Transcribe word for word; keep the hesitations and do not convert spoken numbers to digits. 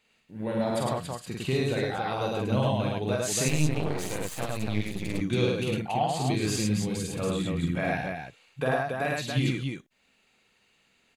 when I talk, talk to kids, I, I let them know, I'm like, well, that same voice that's telling you to do good can also be the same voice that tells you to do bad. That, that's you.